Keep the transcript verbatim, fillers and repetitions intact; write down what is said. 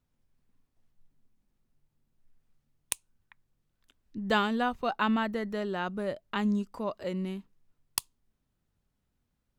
Dan la ƒe amadede le abe anyikɔ ene.